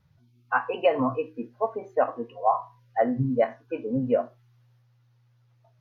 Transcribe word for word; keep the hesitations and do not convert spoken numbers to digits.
a également été professeur de droit à l'Université de New York.